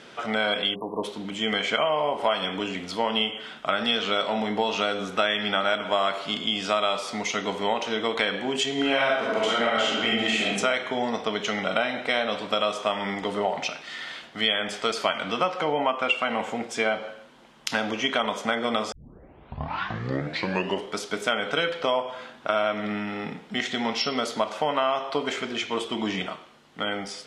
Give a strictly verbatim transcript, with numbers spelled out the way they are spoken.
i po prostu budzimy się, o fajnie, budzik dzwoni, ale nie, że o mój Boże, zdaje mi na nerwach i, i zaraz muszę go wyłączyć, tylko okej, okay, budzi mnie, to poczekam jeszcze pięćdziesiąt sekund, no to wyciągnę rękę, no to teraz tam go wyłączę. Więc to jest fajne. Dodatkowo ma też fajną funkcję budzika nocnego. Włączymy go w specjalny tryb, to um, jeśli włączymy smartfona, to wyświetli się po prostu godzina. Więc